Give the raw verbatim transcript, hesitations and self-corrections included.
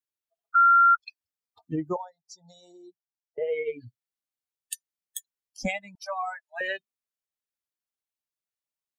You're going to need a canning jar and lid.